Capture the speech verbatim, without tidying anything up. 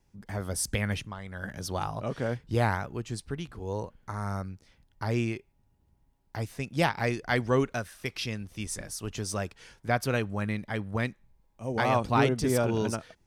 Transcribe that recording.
have a Spanish minor as well. Okay. Yeah, which was pretty cool. Um, I, I think yeah, I, I wrote a fiction thesis, which is like that's what I went in. I went. Oh wow! I applied to schools. An,